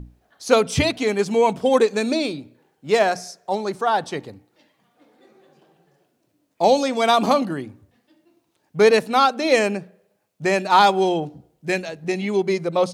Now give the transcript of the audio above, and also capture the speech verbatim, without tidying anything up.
So chicken is more important than me. Yes, only fried chicken. Only when I'm hungry. But if not then, then I will then then you will be the most